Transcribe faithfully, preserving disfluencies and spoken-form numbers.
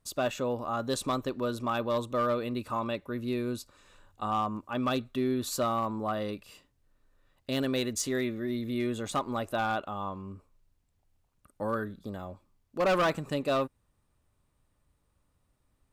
special. Uh, this month it was my Wellsboro indie comic reviews. Um, I might do some like animated series reviews or something like that, um, or you know, whatever I can think of.